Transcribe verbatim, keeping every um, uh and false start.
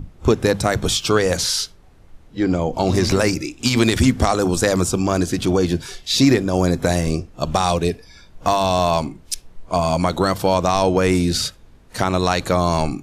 put that type of stress, you know, on his lady. Even if he probably was having some money situations, she didn't know anything about it. Um, uh, my grandfather always kind of like, um,